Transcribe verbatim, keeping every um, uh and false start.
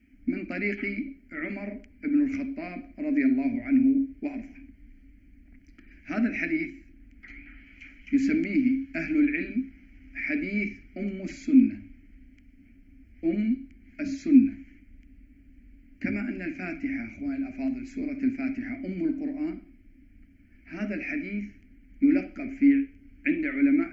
من طريق عمر بن الخطاب رضي الله عنه وأرضاه. هذا الحديث يسميه أهل العلم حديث أم السنة، أم السنة، كما أن الفاتحة أخواني الأفاضل سورة الفاتحة أم القرآن. هذا الحديث يلقب في عند علماء